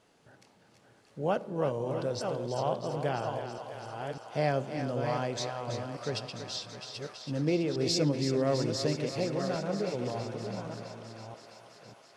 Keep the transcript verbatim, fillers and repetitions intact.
What role does the law of God have in the lives of Christians? And immediately some of you are already thinking, hey, we're not under the law.